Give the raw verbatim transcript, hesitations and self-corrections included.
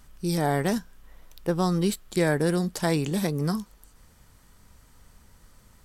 Gjerdet. Det var nytt gjerde rundt hele hegna.